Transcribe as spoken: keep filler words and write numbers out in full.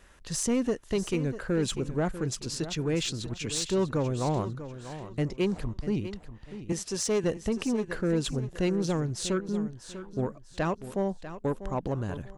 To say that thinking occurs with reference to situations which are still going on and incomplete is to say that thinking occurs when things are uncertain or doubtful or problematic.